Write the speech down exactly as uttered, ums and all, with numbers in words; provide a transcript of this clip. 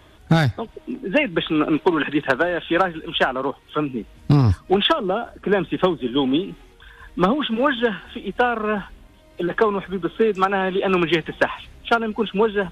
زايد باش نقولوا الحديث هذايا في راجل امشي على روحه، فهمتني؟ وان شاء الله كلام سي فوزي اللومي ماهوش موجه في اطار الا كونه حبيب الصيد معناها لانه من جهه الساحل، ان شاء الله ما يكونش موجه